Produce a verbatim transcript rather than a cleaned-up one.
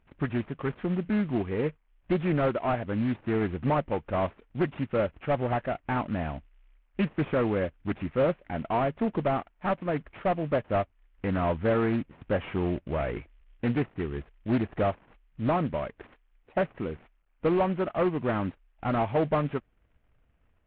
Producer Chris from The Boogle here. Did you know that I have a new series of my podcast, Richie Firth Travel Hacker, out now? It's the show where Richie Firth and I talk about how to make travel better in our very special way. In this series, we discuss Lime bikes, Teslas, the London Overground, and a whole bunch of